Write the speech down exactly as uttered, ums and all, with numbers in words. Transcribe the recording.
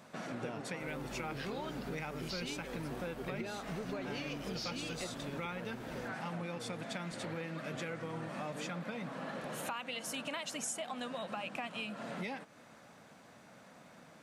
that will take you around the track. We have a first, second and third place um, for the fastest rider, and we also have a chance to win a Jeroboam of Champagne. Fabulous, so you can actually sit on the motorbike, can't you? Yeah.